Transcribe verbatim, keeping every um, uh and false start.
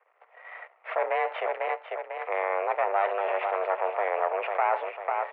Foi bem ativo, bem ativo. Uh, na verdade, nós já estamos acompanhando alguns casos.